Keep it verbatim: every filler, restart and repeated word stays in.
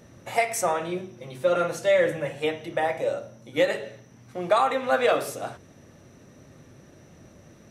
hex on you and you fell down the stairs and they hipped you back up. You get it? Wingardium Leviosa.